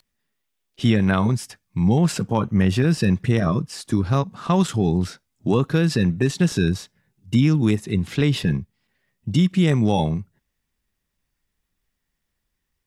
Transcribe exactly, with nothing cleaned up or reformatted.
He announced more support measures and payouts to help households, workers and businesses deal with inflation. D P M Wong